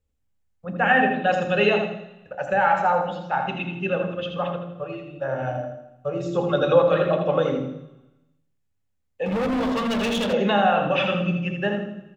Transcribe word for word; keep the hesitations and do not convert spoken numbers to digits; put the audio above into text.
وانت عارف انها سفريه تبقى ساعه، ساعه ونص، ساعتين بالكثير لو انت ماشي براحتك في الطريق ال- الطريق السخنه ده اللي هو طريق القطاميه. المهم وصلنا يا باشا، لقينا البحر نضيف جدا،